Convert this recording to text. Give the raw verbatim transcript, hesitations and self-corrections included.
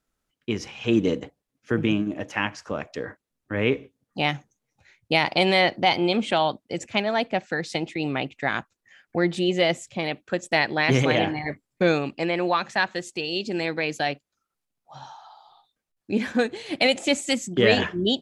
is hated for being a tax collector, right? Yeah. Yeah. And the, that nimshal, it's kind of like a first century mic drop where Jesus kind of puts that last yeah, line yeah. in there, boom, and then walks off the stage and everybody's like, whoa, you know, and it's just this great yeah. meat